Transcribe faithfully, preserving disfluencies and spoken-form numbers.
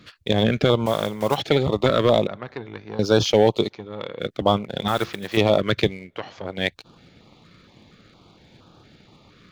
يعني انت لما لما رحت الغردقة بقى، الاماكن اللي هي زي الشواطئ كده، طبعا انا عارف ان فيها اماكن تحفة هناك.